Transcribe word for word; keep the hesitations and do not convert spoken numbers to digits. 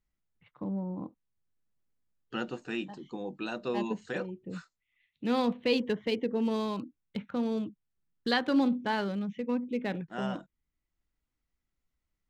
Es como Plato feito, como plato plato feo. feito. No, feito, feito, como, es como un plato montado, no sé cómo explicarlo, es como, Ah,